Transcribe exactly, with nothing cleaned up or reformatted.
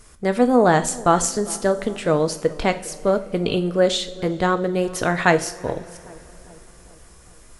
Nevertheless, Boston still controls the textbook in English and dominates our high schools.